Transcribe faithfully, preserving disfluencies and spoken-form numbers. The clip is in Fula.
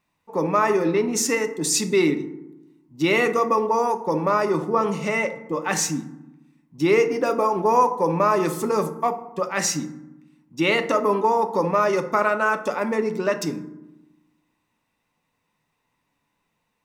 ko maayo lenise to sibeeri, jeegoɓo ngo ko maayo huang he to asi, jeeɗiɗoɓo ngo ko maayo fleuve op to asi, jeetoɓo ngo ko maayo Parana to Amérique latine.